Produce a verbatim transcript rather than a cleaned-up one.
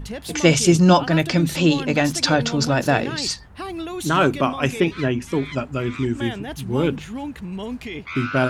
this is not going to compete against titles like those. No, but I think they thought that those movies would be better